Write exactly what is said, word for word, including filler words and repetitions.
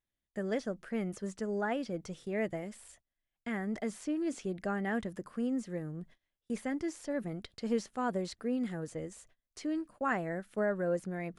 The little prince was delighted to hear this, and as soon as he had gone out of the queen's room, he sent a servant to his father's greenhouses to inquire for a rosemary